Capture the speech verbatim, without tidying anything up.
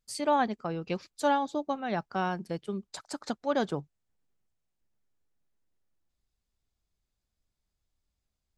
싫어하니까 여기에 후추랑 소금을 약간 이제 좀 착착착 뿌려줘.